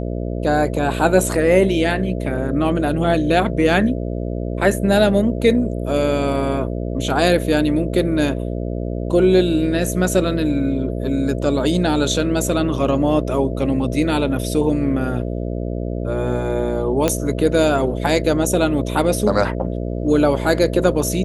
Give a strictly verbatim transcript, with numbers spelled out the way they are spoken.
ك كحدث خيالي يعني، كنوع من أنواع اللعب يعني. حاسس إن أنا ممكن آآ مش عارف يعني، ممكن كل الناس مثلًا ال اللي طالعين علشان مثلًا غرامات أو كانوا ماضيين على نَفْسهم آآ وصْل كده أو حاجة مثلًا واتحبسوا، سامحهم. ولو حاجة كده بسيطة